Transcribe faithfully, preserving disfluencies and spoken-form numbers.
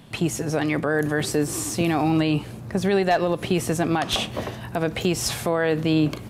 pieces on your bird versus, you know, only, because really that little piece isn't much of a piece for the